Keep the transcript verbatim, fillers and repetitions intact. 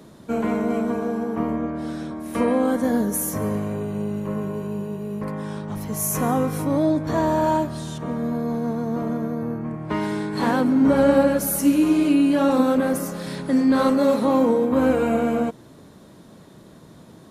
For the sake of his sorrowful passion, have mercy on us and on the whole world.